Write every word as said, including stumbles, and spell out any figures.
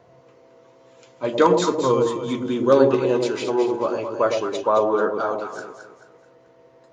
I don't suppose you'd be willing to answer some of my questions while we're out here.